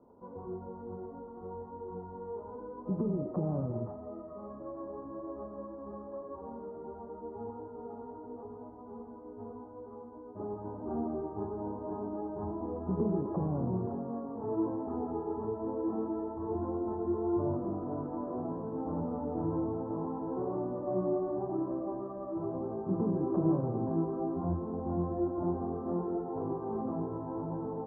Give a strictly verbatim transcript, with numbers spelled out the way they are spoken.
Be gay. Be gay.